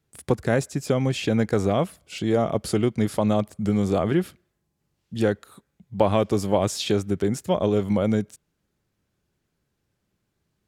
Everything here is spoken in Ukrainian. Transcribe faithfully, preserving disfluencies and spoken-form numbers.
в подкасті цьому ще не казав, що я абсолютний фанат динозаврів, як багато з вас ще з дитинства, але в мене